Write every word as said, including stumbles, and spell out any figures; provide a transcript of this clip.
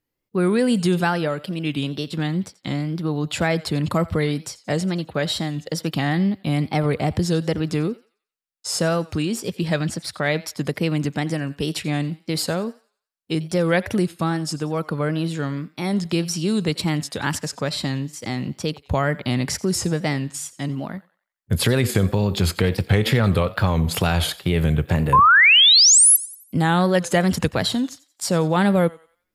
We really do value our community engagement, and we will try to incorporate as many questions as we can in every episode that we do. So please, if you haven't subscribed to the Kyiv Independent on Patreon, do so. It directly funds the work of our newsroom and gives you the chance to ask us questions and take part in exclusive events and more. It's really simple. Just go to patreon.com slash Kyiv Independent. Now let's dive into the questions. So one of our